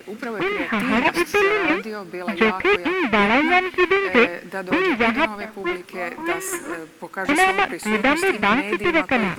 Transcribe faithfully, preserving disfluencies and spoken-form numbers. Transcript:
Upravo je kreativnost radio bila jako, jako da dođe do nove publike, da pokaže svoju prisutnost i medijima.